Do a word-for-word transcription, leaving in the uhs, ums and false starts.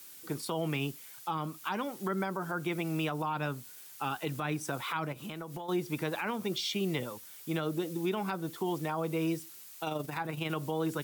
console me. Um, I don't remember her giving me a lot of uh, advice of how to handle bullies because I don't think she knew. You know, th- we don't have the tools nowadays of how to handle bullies like